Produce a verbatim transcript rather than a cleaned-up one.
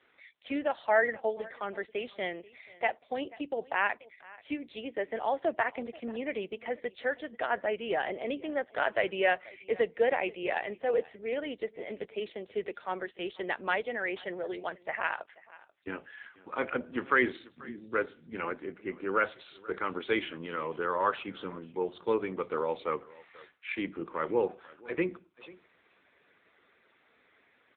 to the hard and holy conversations that point people back to Jesus and also back into community, because the church is God's idea, and anything that's God's idea is a good idea. And so it's really just an invitation to the conversation that my generation really wants to have. Yeah, I, I, your phrase, you know, it, it, it arrests the conversation. You know, there are sheep in wolves' clothing, but there are also sheep who cry wolf. I think